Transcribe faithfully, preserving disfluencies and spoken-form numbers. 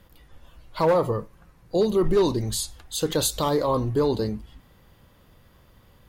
However, older buildings, such as Tai On Building,